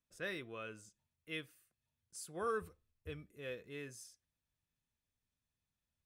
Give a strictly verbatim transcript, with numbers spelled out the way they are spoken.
say was if Swerve is